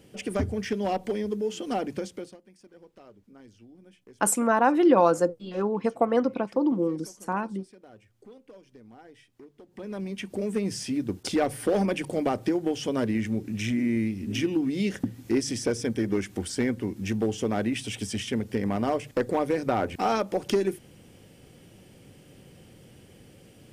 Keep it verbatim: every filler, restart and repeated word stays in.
que vai continuar apoiando o Bolsonaro. Então esse pessoal tem que ser derrotado nas urnas. Assim, maravilhosa. E eu recomendo para todo mundo, sabe? Quanto aos demais, eu estou plenamente convencido que a forma de combater o bolsonarismo, de diluir esses sessenta e dois por cento de bolsonaristas que se estima que tem em Manaus, é com a verdade. Ah, porque ele